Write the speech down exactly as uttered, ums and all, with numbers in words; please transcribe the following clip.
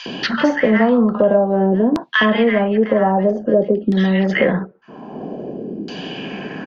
Hankak eraginkorragoa da harrera egitera beste batekin agertzea.